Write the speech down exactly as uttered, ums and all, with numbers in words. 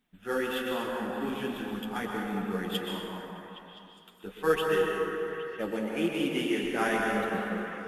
very strong conclusions in which I believe very strong. The first is that when A D D is diagnosed